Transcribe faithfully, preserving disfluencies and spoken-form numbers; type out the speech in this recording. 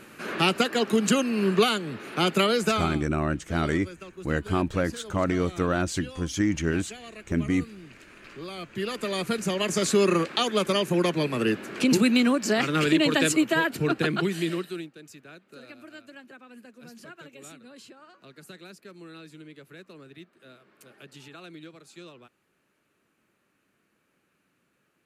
Ataca el conjunt blanc a través de... Kind in Orange County, where complex cardiothoracic procedures can be... La pilota, la defensa, el Barça surt out lateral favorable al Madrid. Quins vuit minuts, eh? Quina intensitat. Portem vuit minuts d'una intensitat... Que hem portat una entrapa abans de començar, perquè si no això... El que està clar és que amb una anàlisi una mica fred, el Madrid exigirà la millor versió del Barça.